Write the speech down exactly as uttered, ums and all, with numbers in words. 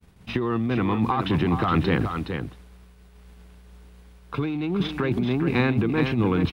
Sure minimum oxygen content. Cleaning, straightening, and dimensional